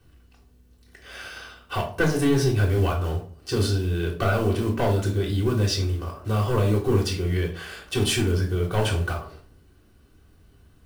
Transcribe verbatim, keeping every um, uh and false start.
好，但是这件事情还没完哦，就是本来我就抱着这个疑问在心里嘛，那后来又过了几个月，就去了这个高雄港。